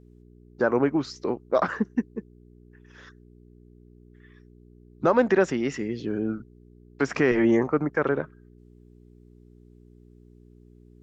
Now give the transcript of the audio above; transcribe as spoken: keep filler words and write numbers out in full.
Ya no me gustó. No, mentira, sí, sí, yo pues quedé bien con mi carrera.